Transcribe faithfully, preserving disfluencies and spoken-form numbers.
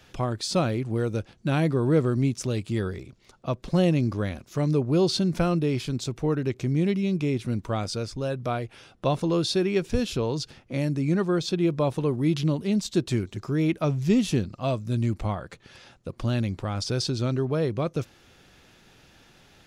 Park site where the Niagara River meets Lake Erie. A planning grant from the Wilson Foundation supported a community engagement process led by Buffalo City officials and the University of Buffalo Regional Institute to create a vision of the new park. The planning process is underway, but the